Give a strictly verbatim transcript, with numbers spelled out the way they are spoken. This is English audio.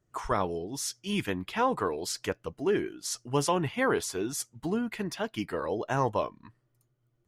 Crowell's "Even Cowgirls Get the Blues" was on Harris's "Blue Kentucky Girl" album.